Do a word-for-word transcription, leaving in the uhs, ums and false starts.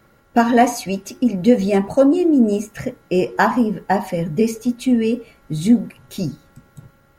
Par la suite, il devient Premier ministre et arrive à faire destituer Zhuge Ke.